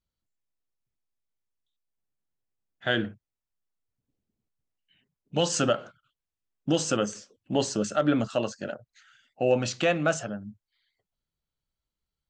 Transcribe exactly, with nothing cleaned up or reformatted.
حلو. بص بقى، بص بس بص بس قبل ما تخلص كلام، هو مش كان مثلا